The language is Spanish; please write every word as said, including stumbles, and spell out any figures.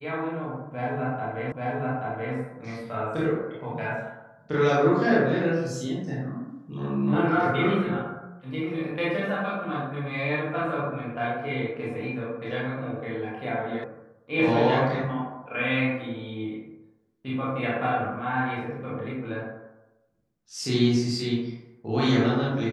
Sería bueno verla tal vez verla tal vez en estas Pero épocas. pero La Bruja de Blair es reciente, ¿no? No no No, no, es recuerdo que viejísima, es viejísima. De hecho, esa fue como el primer falso documental que que se hizo. Ella fue como que la que abrió. Y después ya Okey. vino REC y tipo Actividad Paranormal y ese tipo de películas. Sí, sí, sí. Uy, hablando de peli